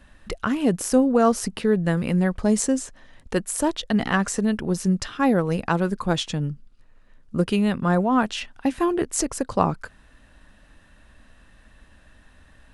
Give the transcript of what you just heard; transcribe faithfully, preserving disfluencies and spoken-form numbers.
I had so well secured them in their places that such an accident was entirely out of the question. Looking at my watch, I found it six o'clock.